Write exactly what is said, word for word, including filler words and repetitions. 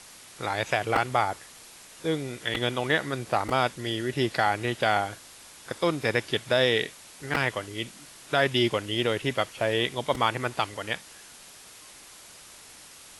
หลายแสนล้านบาทซึ่งไอ้เงินตรงเนี้ยมันสามารถมีวิธีการที่จะกระตุ้นเศรษฐกิจได้ง่ายกว่านี้ได้ดีกว่านี้โดยที่แบบใช้งบประมาณที่มันต่ำกว่านี้